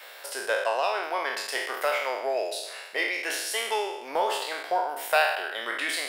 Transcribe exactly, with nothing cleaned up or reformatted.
that allowing women to take professional roles may be the single most important factor in reducing